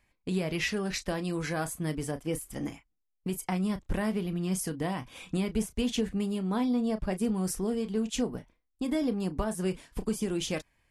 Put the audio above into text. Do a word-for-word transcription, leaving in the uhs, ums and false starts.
Я решила, что они ужасно безответственные. Ведь они отправили меня сюда, не обеспечив минимально необходимые условия для учебы, не дали мне базовый фокусирующий